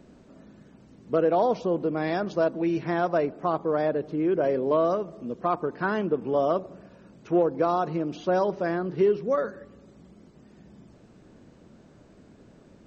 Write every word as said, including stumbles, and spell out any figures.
But it also demands that we have a proper attitude, a love, and the proper kind of love toward God Himself and His Word.